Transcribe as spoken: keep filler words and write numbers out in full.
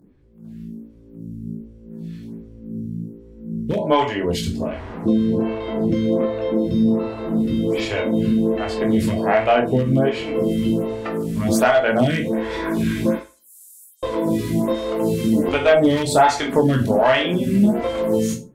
What mode do you wish to play? Shit. Asking you for hand-eye coordination? On a Saturday night? But then you're also asking for my brain?